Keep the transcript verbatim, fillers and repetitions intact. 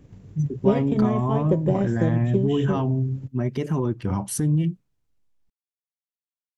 Của Where anh can I find có the gọi best um, là vui tuition? không mấy cái thời kiểu học sinh ấy?